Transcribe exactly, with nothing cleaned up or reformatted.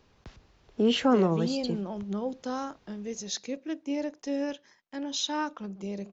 Еще новости. Der wienen oant no ta in wittenskiplik direkteur en in saaklik direkteur.